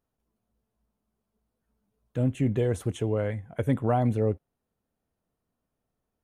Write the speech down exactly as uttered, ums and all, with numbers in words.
Don't you dare switch away. I think rhymes are okay.